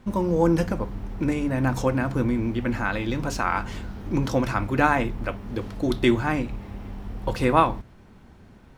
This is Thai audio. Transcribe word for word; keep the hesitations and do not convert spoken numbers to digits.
ต้องกังวลถ้าเกิดแบบในอนาคตนะเผื่อมึงมีปัญหาอะไรเรื่องภาษามึงโทรมาถามกูได้เดี๋ยวเดี๋ยวกูติวให้โอเคเปล่า